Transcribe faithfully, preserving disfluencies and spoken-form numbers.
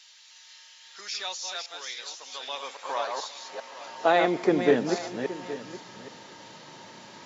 Who shall separate us from the love of Christ? I am convinced